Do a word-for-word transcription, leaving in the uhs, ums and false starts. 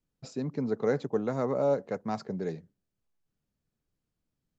بس يمكن ذكرياتي كلها بقى كانت مع اسكندريه.